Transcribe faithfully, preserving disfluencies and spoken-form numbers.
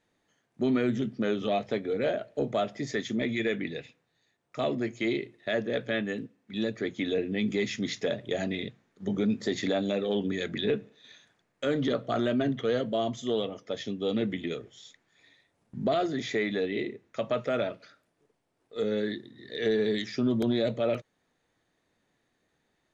Bu mevcut mevzuata göre o parti seçime girebilir. Kaldı ki H D P'nin milletvekillerinin geçmişte, yani bugün seçilenler olmayabilir, önce parlamentoya bağımsız olarak taşındığını biliyoruz. Bazı şeyleri kapatarak, e, e, şunu bunu yaparak